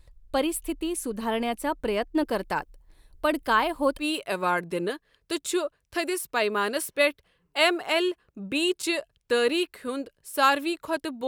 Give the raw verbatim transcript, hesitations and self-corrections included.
परिस्थिती सुधारण्याचा प्रयत्न करतात, पण काय होत پی ایوارڈ دِنہٕ تہٕ چھُ تھٔدِس پیمانس پٮ۪ٹھ ایم ایل بی چہِ تٲریخ ہُنٛد ساروِی کھۄتہٕ بوٚڑ۔